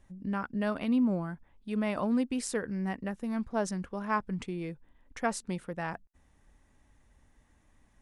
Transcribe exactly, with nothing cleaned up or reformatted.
not know any more, you may only be certain that nothing unpleasant will happen to you. Trust me for that.